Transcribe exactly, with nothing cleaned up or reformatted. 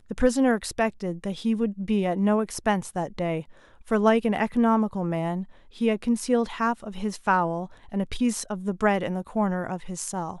The prisoner expected that he would be at no expense that day, for like an economical man, he had concealed half of his fowl and a piece of the bread in the corner of his cell.